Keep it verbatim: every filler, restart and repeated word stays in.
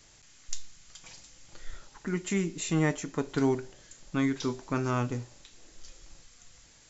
включи щенячий патруль на ютуб канале